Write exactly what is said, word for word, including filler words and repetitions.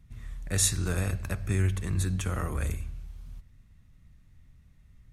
A silhouette appeared in the doorway.